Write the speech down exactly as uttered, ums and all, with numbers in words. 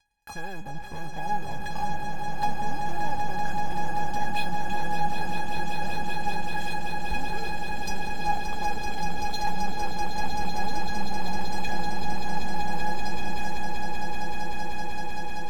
Cold and for a very long time. I wonder if there could be a redemption not quite in which anybody has inherited